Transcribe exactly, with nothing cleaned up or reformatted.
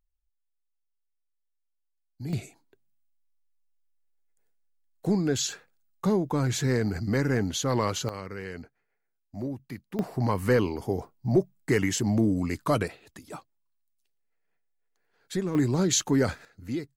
Niin. Kunnes kaukaiseen meren salasaareen muutti tuhma velho mukkelismuuli kadehtia. Sillä oli laiskoja, viekkaita